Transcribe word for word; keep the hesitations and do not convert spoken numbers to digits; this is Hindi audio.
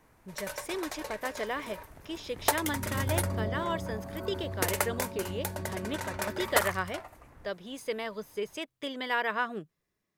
जब से मुझे पता चला है कि शिक्षा मंत्रालय कला और संस्कृति के कार्यक्रमों के लिए धन में कटौती कर रहा है, तभी से मैं गुस्से से तिलमिला रहा हूँ।